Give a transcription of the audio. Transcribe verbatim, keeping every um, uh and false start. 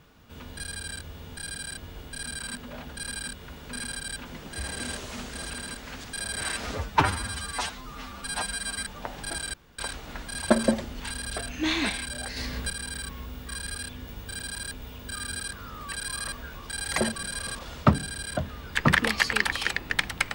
Message.